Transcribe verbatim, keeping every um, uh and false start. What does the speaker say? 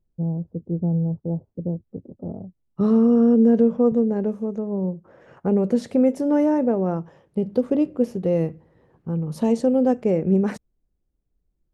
の赤眼のフラッシュバックとか。ああ、なるほど、なるほど。あの、私、鬼滅の刃は、ネットフリックスで、あの、最初のだけ見ました。